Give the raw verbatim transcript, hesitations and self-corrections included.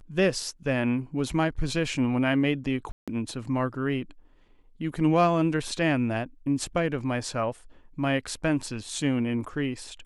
This, then, was my position when I made the acquaintance of Marguerite. You can well understand that, in spite of myself, my expenses soon increased.